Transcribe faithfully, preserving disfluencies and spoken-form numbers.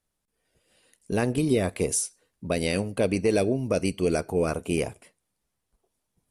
Langileak ez, baina ehunka bidelagun badituelako argiak.